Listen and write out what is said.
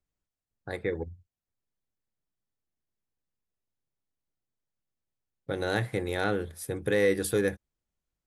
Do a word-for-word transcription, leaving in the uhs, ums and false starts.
Ay, qué bueno. Pues nada, genial. Siempre yo soy de